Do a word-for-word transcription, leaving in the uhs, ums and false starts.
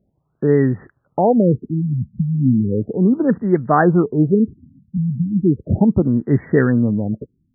is almost instantaneous. And even if the advisor isn't, the advisor's company is sharing in them.